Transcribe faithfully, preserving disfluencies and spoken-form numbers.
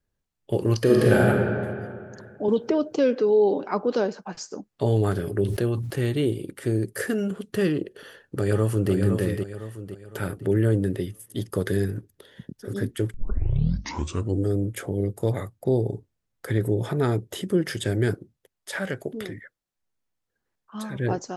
어, 롯데호텔 알아? 어, 롯데호텔도 아고다에서 봤어. 어, 맞아요. 롯데호텔이 그 큰 호텔 막 여러 군데 있는데 다 몰려 있는 데 있, 있거든. 그래서 응. 그쪽 찾아보면 좋을 것 같고, 그리고 하나 팁을 주자면 차를 꼭 응. 빌려. 아, 차를 맞아.